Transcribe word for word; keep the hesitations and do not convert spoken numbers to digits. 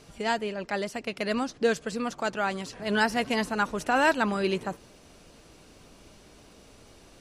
ciudad y la alcaldesa que queremos de los próximos cuatro años. En unas elecciones tan ajustadas, la movilización